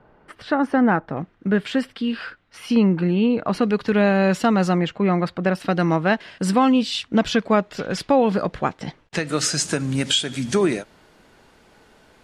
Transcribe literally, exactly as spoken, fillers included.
wstrząsa na to, by wszystkich singli, osoby, które same zamieszkują gospodarstwa domowe, zwolnić na przykład z połowy opłaty. Tego system nie przewiduje.